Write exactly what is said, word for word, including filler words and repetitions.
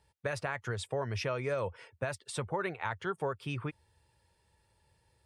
Best Actress for Michelle Yeoh. Best Supporting Actor for Ke Huy